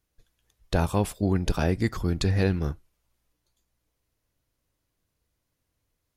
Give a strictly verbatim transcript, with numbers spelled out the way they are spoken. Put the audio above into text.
Darauf ruhen drei gekrönte Helme.